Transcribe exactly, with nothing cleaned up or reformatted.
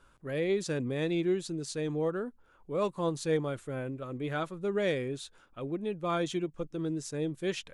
Rays and man-eaters in the same order? Well, Conseil, my friend, on behalf of the rays, I wouldn't advise you to put them in the same fish tank.